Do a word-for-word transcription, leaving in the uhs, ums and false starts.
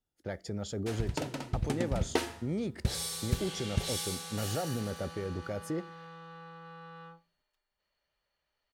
w trakcie naszego życia. A ponieważ nikt nie uczy nas o tym na żadnym etapie edukacji,